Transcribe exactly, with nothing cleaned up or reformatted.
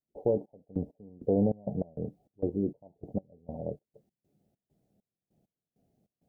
torch had been seen burning at night was the accomplishment acknowledged.